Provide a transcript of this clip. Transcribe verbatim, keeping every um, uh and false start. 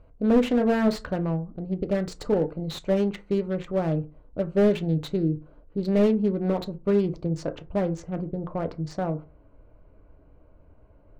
Emotion aroused Clement, and he began to talk in a strange, feverish way of Virginie too, whose name he would not have breathed in such a place had he been quite himself.